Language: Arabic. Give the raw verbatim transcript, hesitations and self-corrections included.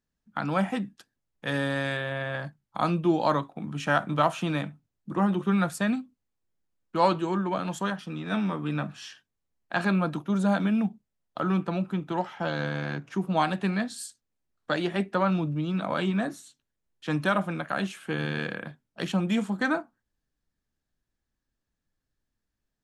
عن واحد آه عنده أرق ومش ع- ما بيعرفش ينام. بيروح لدكتور نفساني، يقعد يقول له بقى نصايح عشان ينام، ما بينامش. آخر ما الدكتور زهق منه قال له أنت ممكن تروح آه تشوف معاناة الناس في أي حتة بقى، المدمنين أو أي ناس، عشان تعرف إنك عايش في عيشة نظيفة كده.